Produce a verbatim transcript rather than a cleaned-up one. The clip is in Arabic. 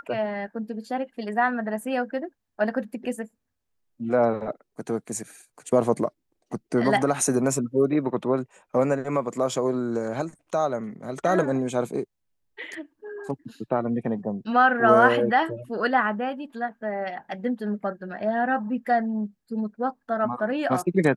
آه، كنت بتشارك في الإذاعة المدرسية وكده ولا كنت بتتكسف؟ لا لا، كنت بتكسف، كنتش بعرف اطلع. كنت لا. بفضل احسد الناس اللي فوق دي، كنت بقول هو انا ليه ما بطلعش؟ اقول هل تعلم هل تعلم اني مش عارف ايه. فترة تعلم دي كانت جامده. مرة و واحدة في أولى إعدادي طلعت، آه، قدمت المقدمة، يا ربي كنت متوترة ما بطريقة. افتكر كانت